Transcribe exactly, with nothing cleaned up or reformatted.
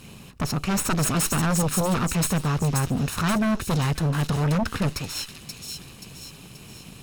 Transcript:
Das Orchester des S W R Sinfonieorchester Baden-Baden und Freiburg, die Leitung hat Roland Klöttich.